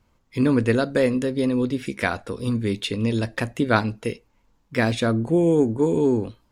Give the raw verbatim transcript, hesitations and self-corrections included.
Il nome della band viene modificato invece nell'accattivante "Gaja Goo Goo".